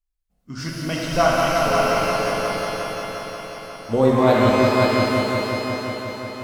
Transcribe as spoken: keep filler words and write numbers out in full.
Üşütmekten Moy Mali